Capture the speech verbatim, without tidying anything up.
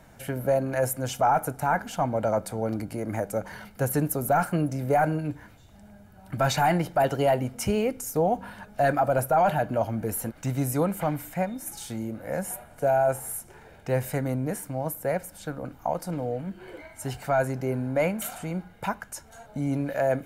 Wenn es eine schwarze Tagesschau-Moderatorin gegeben hätte. Das sind so Sachen, die werden wahrscheinlich bald Realität, so, ähm, aber das dauert halt noch ein bisschen. Die Vision vom Femstream ist, dass der Feminismus selbstbestimmt und autonom sich quasi den Mainstream packt, ihn ähm,